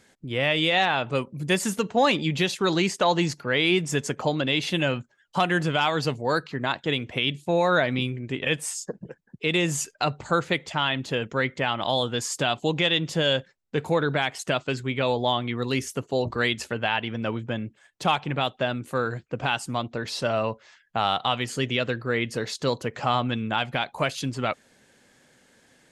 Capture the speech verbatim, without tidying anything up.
Yeah, yeah. But this is the point. You just released all these grades. It's a culmination of hundreds of hours of work you're not getting paid for. I mean, it's it is a perfect time to break down all of this stuff. We'll get into the quarterback stuff as we go along. You released the full grades for that, even though we've been talking about them for the past month or so. Uh, obviously, the other grades are still to come, and I've got questions about